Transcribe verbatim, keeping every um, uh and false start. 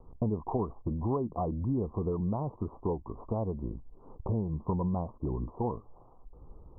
And of course, the great idea for their masterstroke of strategy came from a masculine source.